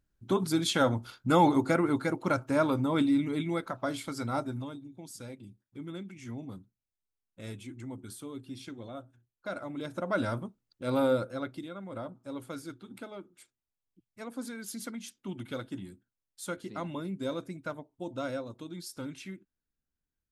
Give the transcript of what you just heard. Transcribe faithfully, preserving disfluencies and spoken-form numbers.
Todos eles chamam. Não, eu quero, eu quero curatela. Não, ele, ele ele não é capaz de fazer nada. Ele não, ele não consegue. Eu me lembro de uma, é, de, de uma pessoa que chegou lá. Cara, a mulher trabalhava. Ela, ela queria namorar. Ela fazia tudo que ela. Tipo, ela fazia essencialmente tudo que ela queria. Só que a Sim. mãe dela tentava podar ela a todo instante